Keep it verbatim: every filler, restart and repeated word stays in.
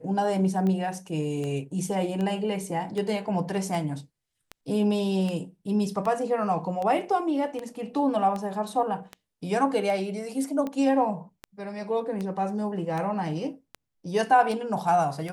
una de mis amigas que hice ahí en la iglesia, yo tenía como trece años. Y, mi, y mis papás dijeron, no, como va a ir tu amiga, tienes que ir tú, no la vas a dejar sola. Y yo no quería ir, y dije, es que no quiero. Pero me acuerdo que mis papás me obligaron a ir. Y yo estaba bien enojada, o sea, yo